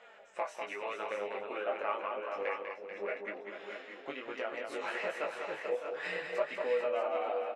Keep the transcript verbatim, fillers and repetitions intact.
fastidiosa però pure la trama dura, dura più, quindi l'ultima mezz'ora è stata un po' faticosa da,